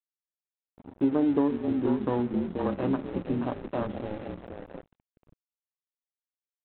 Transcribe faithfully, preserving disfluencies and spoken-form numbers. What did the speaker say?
Even those who do so were not picking up elsewhere.